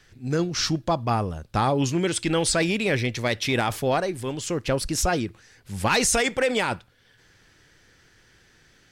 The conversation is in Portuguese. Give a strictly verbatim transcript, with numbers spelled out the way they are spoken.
não chupa bala, tá? Os números que não saírem a gente vai tirar fora e vamos sortear os que saíram. Vai sair premiado.